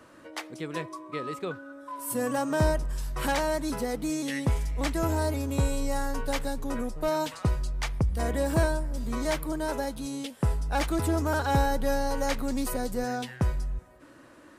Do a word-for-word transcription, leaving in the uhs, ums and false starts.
Okay boleh. Okay let's go. Selamat hari jadi untuk hari ni yang takkan ku lupa. Tak ada hadiah aku nak bagi, aku cuma ada lagu ni saja.